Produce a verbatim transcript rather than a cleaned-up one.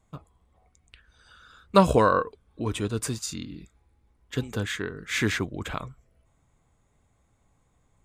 那会儿我觉得自己真的是世事无常。